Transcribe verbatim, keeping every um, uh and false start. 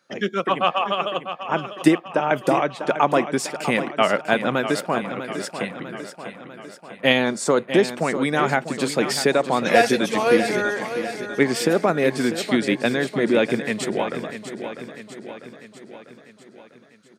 Like, freaking, I'm dip, dive, dodge. I'm like, this can't. All right, I'm at this point. I'm like, this can't be. And so at this point, we now have to just like sit up on the edge of the jacuzzi. We have to sit up on the edge of the jacuzzi, and there's maybe like an inch of water left.